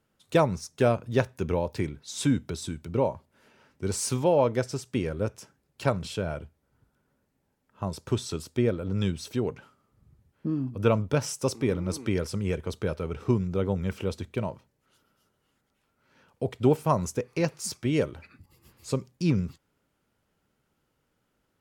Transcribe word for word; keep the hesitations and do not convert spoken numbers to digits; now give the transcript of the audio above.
ganska jättebra till super superbra. Det, det svagaste spelet kanske är hans pusselspel eller Nusfjord. Mm. Och det är de bästa spelen är spel som Erik har spelat över hundra gånger, flera stycken av. Och då fanns det ett spel som inte